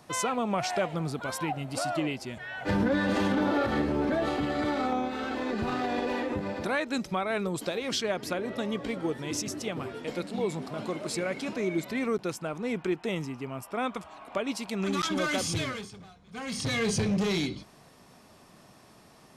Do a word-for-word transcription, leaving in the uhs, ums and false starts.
самым масштабным за последние десятилетия. Trident – морально устаревшая и абсолютно непригодная система. Этот лозунг на корпусе ракеты иллюстрирует основные претензии демонстрантов к политике нынешнего Кабмина.